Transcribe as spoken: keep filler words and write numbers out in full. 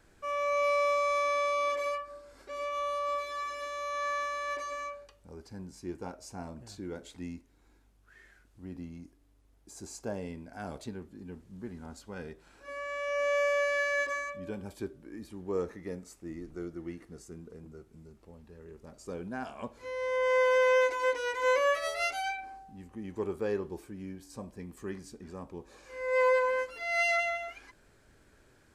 Now the tendency of that sound yeah. to actually really sustain out in a, in a really nice way. You don't have to sort of work against the, the, the weakness in, in, the, in the point area of that. So now you've, you've got available for you something, for ex example,